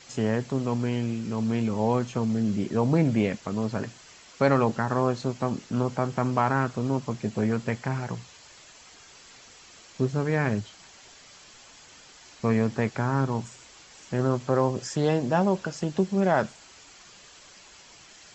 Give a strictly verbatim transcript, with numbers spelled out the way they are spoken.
Cierto, un dos mil, dos mil ocho, dos mil diez, dos mil diez para no salir. Pero los carros esos tan- no están tan baratos, ¿no? Porque Toyota es caro. ¿Tú sabías eso? Toyota es caro. Bueno, pero si en dado que si tú fueras